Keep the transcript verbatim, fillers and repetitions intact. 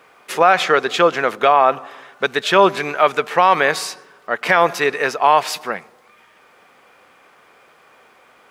flesh are the children of God, but the children of the promise are counted as offspring.